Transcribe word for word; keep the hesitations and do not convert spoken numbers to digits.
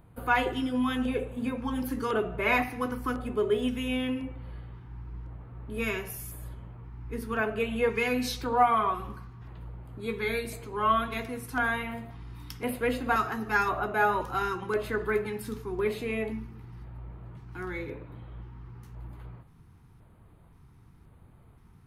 fight anyone. You're, you're willing to go to bat for what the fuck you believe in. Yes, is what I'm getting. You're very strong. You're very strong at this time, especially about about about um, what you're bringing to fruition. All right.